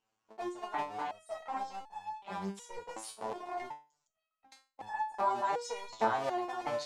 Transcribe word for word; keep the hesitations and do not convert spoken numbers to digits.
into the right mindset as you're going into this school year. That's all my cheers, trying to